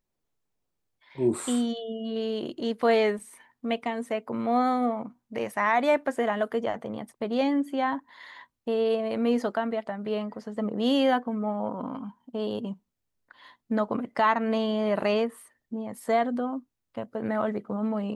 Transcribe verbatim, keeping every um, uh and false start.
Uf. Y y pues me cansé como de esa área y pues era lo que ya tenía experiencia, eh, me hizo cambiar también cosas de mi vida, como, eh, no comer carne de res ni de cerdo, que pues me volví como muy